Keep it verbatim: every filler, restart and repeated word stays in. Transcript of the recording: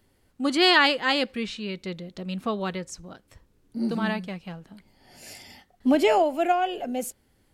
मुझे I I appreciated it. I mean, for what it's worth. तुम्हारा क्या ख्याल था? मुझे ओवरऑल मिस